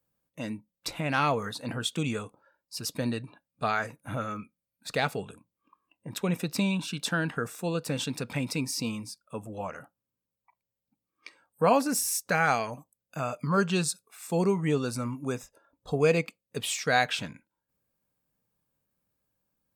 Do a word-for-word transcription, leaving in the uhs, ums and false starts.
and ten hours in her studio, suspended by um, scaffolding. In twenty fifteen, she turned her full attention to painting scenes of water. Rawls's style uh, merges photorealism with poetic abstraction.